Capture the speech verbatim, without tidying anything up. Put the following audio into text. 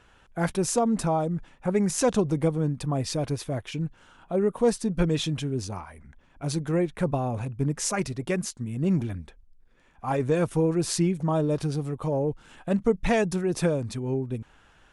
After some time, having settled the government to my satisfaction, I requested permission to resign, as a great cabal had been excited against me in England. I therefore received my letters of recall, and prepared to return to Old England.